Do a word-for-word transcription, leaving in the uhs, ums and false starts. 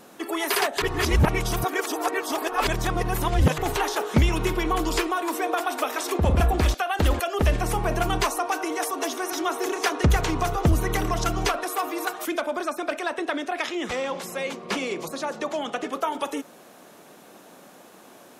Me conhecer, me agitar, me deixa saber, deixa saber, jogar a ver, chama atenção e com flecha. Miro tipo irmão do Gilmário, Femba, mas barras que o povo para conquistar a neuca. Não tenta só pedra na tua sapatilha, só dez vezes mais irritante que a pipa. Tua música é roxa, não bate, só avisa. Fim da pobreza sempre que ela tenta me entrar carrinha. Eu sei que você já deu conta, tipo tá um patinho.